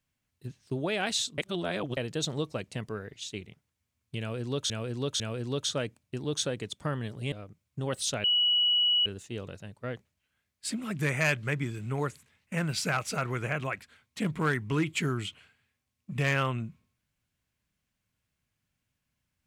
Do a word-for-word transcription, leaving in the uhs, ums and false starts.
the way I look at it, it doesn't look like temporary seating. You know, it looks, you know, it looks, you know, it looks like it looks like it's permanently uh, north side of the field. I think, right? Seemed like they had maybe the north and the south side where they had like temporary bleachers down